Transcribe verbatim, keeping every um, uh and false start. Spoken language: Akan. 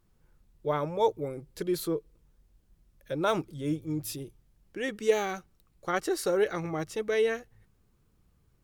wɔammɔ wɔn tiri so. Ɛnam yei nti, bere biara, kwakye sɔre ahomakye bɛyɛ